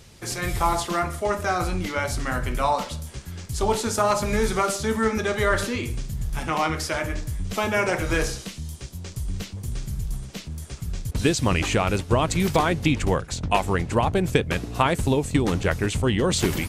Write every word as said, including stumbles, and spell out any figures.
and cost around four thousand U S American dollars. So what's this awesome news about Subaru and the W R C? I know I'm excited. Find out after this. This money shot is brought to you by DeechWorks, offering drop-in fitment, high-flow fuel injectors for your S U V